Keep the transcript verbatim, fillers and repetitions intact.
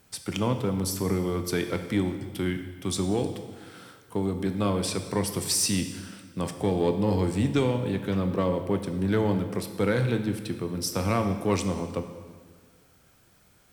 Спільнотою ми створили цей appeal to the world, коли об'єдналися просто всі навколо одного відео, яке набрало потім мільйони переглядів, типу в Інстаграм у кожного там